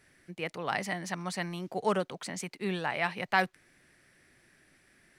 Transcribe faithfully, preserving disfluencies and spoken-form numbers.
tietynlaisen semmoisen niin kuin odotuksen sit yllä ja, ja täyttää